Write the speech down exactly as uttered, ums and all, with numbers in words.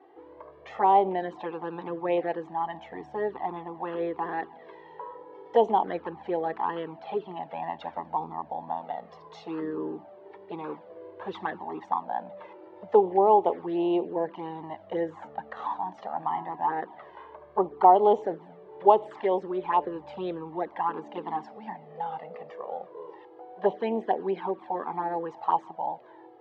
try and minister to them in a way that is not intrusive and in a way that does not make them feel like I am taking advantage of a vulnerable moment to, you know, push my beliefs on them. The world that we work in is a constant reminder that regardless of what skills we have as a team and what God has given us, we are not in control. The things that we hope for are not always possible,